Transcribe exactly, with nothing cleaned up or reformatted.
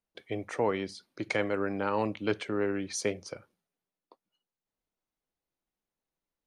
in Troyes became a renowned literary centre.